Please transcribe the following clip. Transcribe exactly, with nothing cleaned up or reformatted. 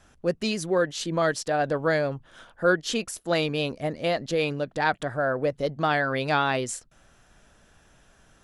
With these words, she marched out of the room, her cheeks flaming, and Aunt Jane looked after her with admiring eyes.